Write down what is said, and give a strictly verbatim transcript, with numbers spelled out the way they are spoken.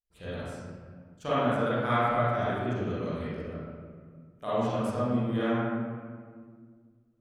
کلاس. چون نظر هر فرد تعریف جداگانه‌ای دارند. روانشناسان می‌گویند